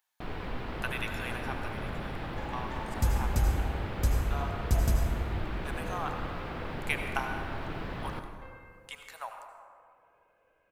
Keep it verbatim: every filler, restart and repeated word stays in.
ตอนนี้ได้เคยนะครับตอนนี้ได้เคยก็สารภาพก็หรือไม่ก็เก็บตังค์อดกินขนม